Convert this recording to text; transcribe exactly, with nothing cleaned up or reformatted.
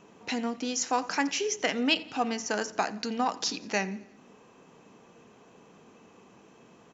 penalties for countries that make promises but do not keep them.